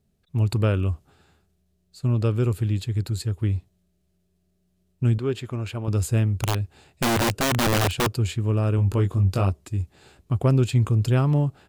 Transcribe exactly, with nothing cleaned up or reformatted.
Molto bello. Sono davvero felice che tu sia qui. Noi due ci conosciamo da sempre e in realtà abbiamo lasciato scivolare un po' i contatti, ma quando ci incontriamo